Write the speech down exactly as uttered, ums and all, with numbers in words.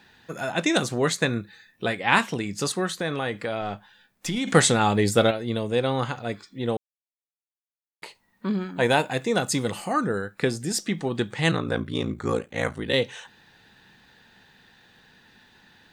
I think that's worse than like athletes. That's worse than like uh, T V personalities that are, you know, they don't have, like, you know, mm-hmm. like that. I think that's even harder because these people depend on them being good every day.